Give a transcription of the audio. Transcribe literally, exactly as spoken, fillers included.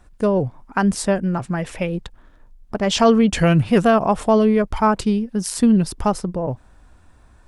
Go, uncertain of my fate, but I shall return hither or follow your party as soon as possible."